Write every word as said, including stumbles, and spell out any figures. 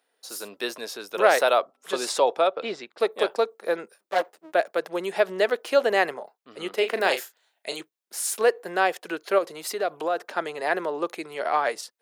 and businesses that right. are set up for Just this sole purpose. Easy. Click, click, yeah. click. And but, but but when you have never killed an animal, mm-hmm. and you take, take a knife, knife and you slit the knife through the throat and you see that blood coming, an animal looking in your eyes,